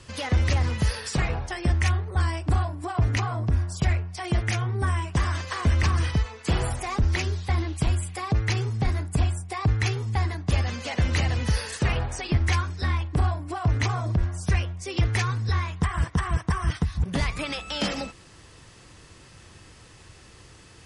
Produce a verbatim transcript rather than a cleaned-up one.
Get 'em, get 'em. Straight till you don't like. Whoa, whoa, whoa. Straight till you don't like. Ah, ah, ah. Taste that pink venom, taste that pink venom, taste that pink venom. Get 'em, get 'em, get 'em. Straight till you don't like. Whoa, whoa, whoa. Straight till you don't like. Ah, ah, ah. Black in the air.